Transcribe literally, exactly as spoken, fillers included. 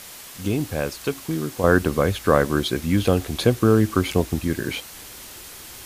Gamepads typically require device drivers if used on contemporary personal computers.